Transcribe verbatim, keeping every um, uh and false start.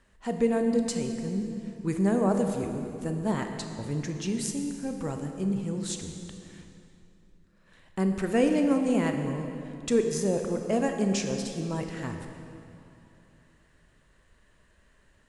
had been undertaken with no other view than that of introducing her brother in Hill Street, and prevailing on the Admiral to exert whatever interest he might have.